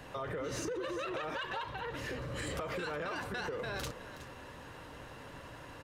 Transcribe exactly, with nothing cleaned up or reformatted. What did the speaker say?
Marcos, uh, how can I help you?